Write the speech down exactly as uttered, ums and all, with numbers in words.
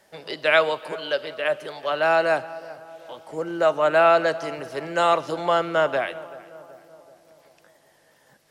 بدعة وكل بدعة ضلالة وكل ضلالة في النار. ثم أما بعد،